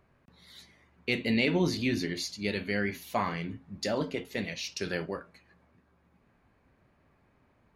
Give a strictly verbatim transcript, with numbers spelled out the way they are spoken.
It enables users to get a very fine, delicate finish to their work.